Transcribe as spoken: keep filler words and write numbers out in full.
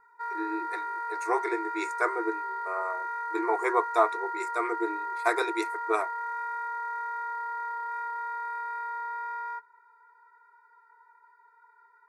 الراجل اللي بيهتم بالموهبة بتاعته وبيهتم بالحاجة اللي بيحبها.